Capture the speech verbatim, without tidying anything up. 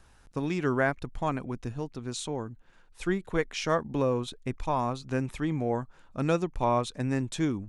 The leader rapped upon it with the hilt of his sword. Three quick, sharp blows, a pause, then three more, another pause, and then two.